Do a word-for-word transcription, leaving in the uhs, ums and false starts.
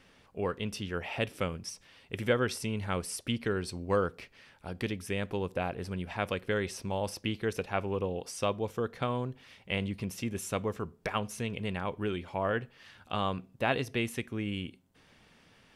or into your headphones. If you've ever seen how speakers work, a good example of that is when you have like very small speakers that have a little subwoofer cone and you can see the subwoofer bouncing in and out really hard. Um, that is basically